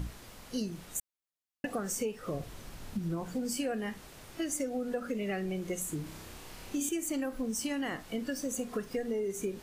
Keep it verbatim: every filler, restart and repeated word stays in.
Y si el consejo no funciona, el segundo generalmente sí. Y si ese no funciona, entonces es cuestión de decir,